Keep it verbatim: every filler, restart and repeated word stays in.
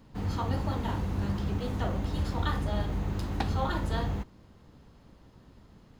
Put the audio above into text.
เขาไม่ควรด่าการเคบินแต่ว่าพี่เขาอาจจะเขาอาจจะ